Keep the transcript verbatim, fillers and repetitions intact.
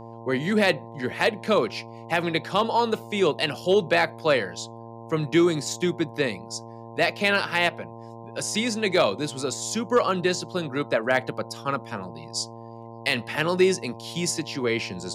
where you had your head coach having to come on the field and hold back players from doing stupid things. That cannot happen. A season ago, this was a super undisciplined group that racked up a ton of penalties. And penalties in key situations is